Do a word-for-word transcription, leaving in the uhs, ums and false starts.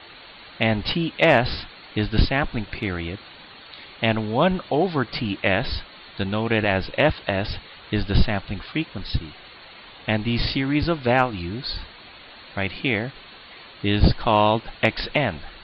and T S is the sampling period, and one over T S, denoted as F S, is the sampling frequency. And these series of values right here is called X N.